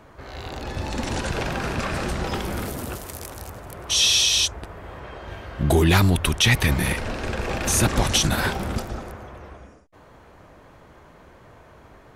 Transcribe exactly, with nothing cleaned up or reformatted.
Шшт! Голямото четене започна.